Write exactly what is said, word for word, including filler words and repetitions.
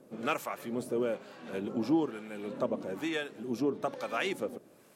نرفع في مستوى الأجور، لأن الطبقة هذه الأجور تبقى ضعيفة.